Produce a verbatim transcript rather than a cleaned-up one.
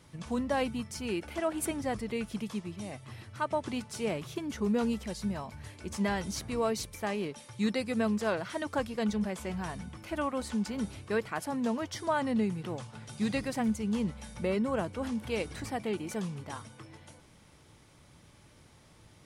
본다이 비치 테러 희생자들을 기리기 위해 하버 브릿지에 흰 조명이 켜지며 지난 십이월 십사일 유대교 명절 한우카 기간 중 발생한 테러로 숨진 열다섯 명을 추모하는 의미로 유대교 상징인 메노라도 함께 투사될 예정입니다.